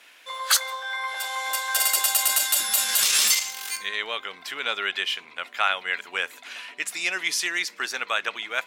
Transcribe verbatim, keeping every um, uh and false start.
Hey, welcome to another edition of Kyle Meredith With. It's the interview series presented by W F